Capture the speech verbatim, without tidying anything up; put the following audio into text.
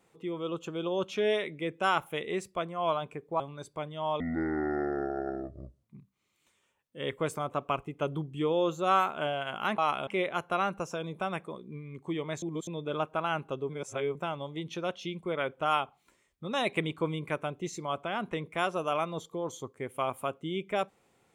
veloce veloce. Getafe Espanyol, anche qua un Espanyol. E questa è un'altra partita dubbiosa. Eh, anche Atalanta Salernitana, in cui ho messo uno dell'Atalanta, dove Salernitana non vince da cinque, in realtà non è che mi convinca tantissimo. L'Atalanta in casa dall'anno scorso che fa fatica,